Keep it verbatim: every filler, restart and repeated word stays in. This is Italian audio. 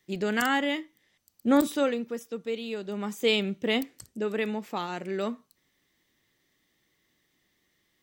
di donare, non solo in questo periodo, ma sempre dovremmo farlo.